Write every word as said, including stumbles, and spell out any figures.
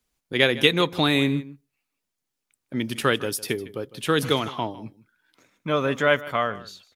They got to get into a plane. I mean, Detroit does too, but Detroit's going home. No, they drive cars.